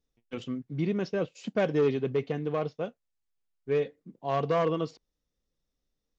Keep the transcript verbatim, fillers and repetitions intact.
düşünüyorsun? Biri mesela süper derecede backend'i varsa ve ardı ardına